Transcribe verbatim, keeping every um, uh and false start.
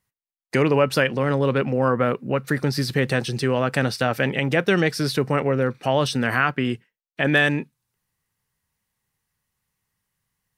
go to the website, learn a little bit more about what frequencies to pay attention to, all that kind of stuff, and, and get their mixes to a point where they're polished and they're happy. And then